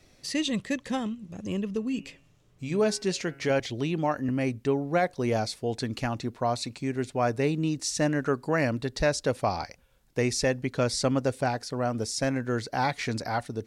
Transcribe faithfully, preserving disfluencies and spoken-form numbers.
Decision could come by the end of the week. U S District Judge Lee Martin May directly asked Fulton County prosecutors why they need Senator Graham to testify. They said because some of the facts around the senator's actions after the